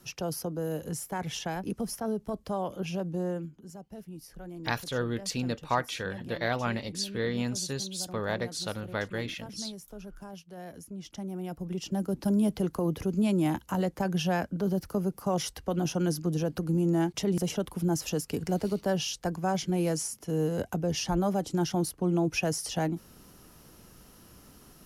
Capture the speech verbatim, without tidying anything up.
jeszcze osoby starsze i powstały po to, żeby zapewnić schronienie. After a routine departure, the airliner experiences sporadic sudden vibrations. Ważne jest to, że każde zniszczenie mienia publicznego to nie tylko utrudnienie, ale także dodatkowy koszt ponoszony z budżetu gminy, czyli ze środków nas wszystkich. Dlatego też tak ważne jest, aby szanować naszą wspólną przestrzeń.